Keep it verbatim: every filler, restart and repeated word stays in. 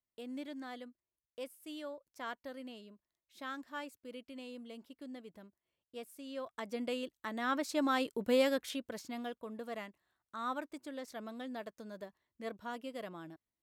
എന്നിരുന്നാലും, SCO. ചാർട്ടറിനെയും Shanghai സ്പിരിറ്റിനെയും ലംഘിക്കുന്നവിധം SCO. അജണ്ടയിൽ അനാവശ്യമായി ഉഭയകക്ഷി പ്രശ്നങ്ങൾ കൊണ്ടുവരാൻ ആവർത്തിച്ചുള്ള ശ്രമങ്ങൾ നടത്തുന്നത് നിർഭാഗ്യകരമാണ്.